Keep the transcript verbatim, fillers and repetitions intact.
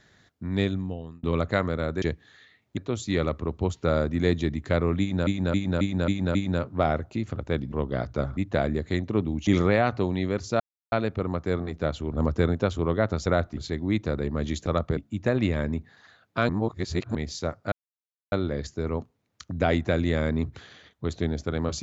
nel mondo. La Camera dice sia la proposta di legge di Carolina Ina, Ina, Ina, Ina, Ina Varchi, Fratelli d'Italia d'Italia, che introduce il reato universale per maternità surrogata. La maternità surrogata sarà seguita dai magistrati italiani anche che sia commessa all'estero da italiani. Questo in estrema